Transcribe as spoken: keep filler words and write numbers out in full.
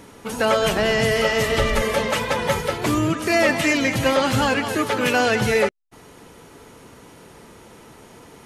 टूटे दिल का हर टुकड़ा ये